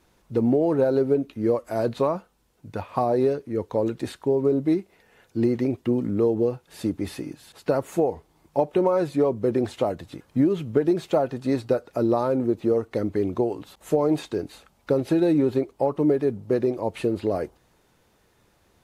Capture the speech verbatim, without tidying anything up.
The more relevant your ads are, the higher your quality score will be, leading to lower C P Cs. Step four. Optimize your bidding strategy. Use bidding strategies that align with your campaign goals. For instance, consider using automated bidding options like